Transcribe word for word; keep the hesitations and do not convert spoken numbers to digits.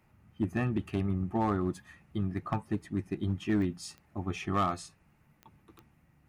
He then became embroiled in the conflict with the Injuids over Shiraz.